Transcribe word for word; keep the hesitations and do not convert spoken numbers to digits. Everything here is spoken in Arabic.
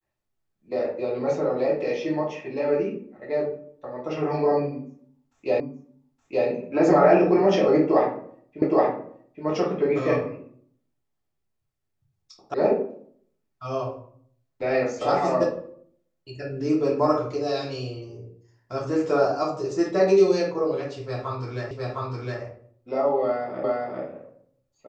لا يعني مثلا لو لعبت عشرين ماتش في اللعبه دي انا جايب تمنتاشر هوم ران. يعني يعني لازم على الاقل كل ماتش ابقى جبت واحده. في ماتش واحده في ماتشات كنت بجيب فيها اه. اتنين. بجد. اه. لا هي مش عارف ازاي، الصراحه. كان ليه بالبركه كده يعني. انا فضلت أفضل فضلت اجري وهي الكوره ما جاتش فيها، الحمد لله، فيها الحمد لله. لا هو